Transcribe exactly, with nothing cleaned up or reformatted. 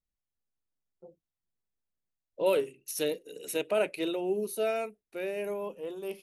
Hoy, sé, sé para qué lo usan, pero L